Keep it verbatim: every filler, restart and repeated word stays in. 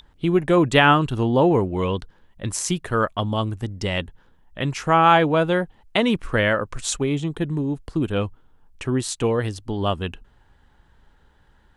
he would go down to the lower world and seek her among the dead, and try whether any prayer or persuasion could move Pluto to restore his beloved.